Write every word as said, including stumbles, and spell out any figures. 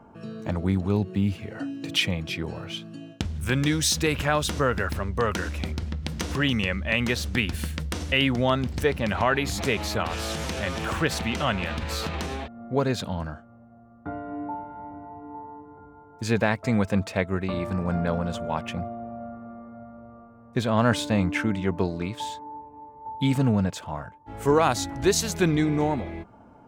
and we will be here to change yours. The new Steakhouse Burger from Burger King. Premium Angus beef, A one thick and hearty steak sauce, and crispy onions. What is honor? Is it acting with integrity even when no one is watching? Is honor staying true to your beliefs, even when it's hard? For us, this is the new normal.